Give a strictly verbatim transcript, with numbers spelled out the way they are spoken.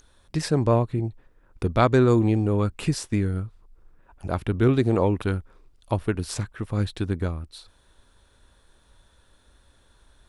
Disembarking, the Babylonian Noah kissed the earth, and after building an altar, offered a sacrifice to the gods.